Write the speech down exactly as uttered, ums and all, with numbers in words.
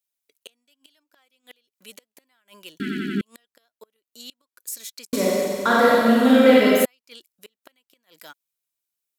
എന്തെങ്കിലും കാര്യങ്ങളിൽ വിദഗ്ധനാണെങ്കിൽ നിങ്ങൾക്ക് ഒരു ഇ ബുക്ക് സൃഷ്ടിച്ച് അത് നിങ്ങളുടെ വെബ്സൈറ്റിൽ വിൽപ്പനയ്ക്ക് നൽകാം.